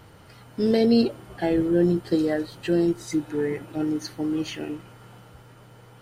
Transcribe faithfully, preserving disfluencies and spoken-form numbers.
Many Ironi players joined Zebre on his formation.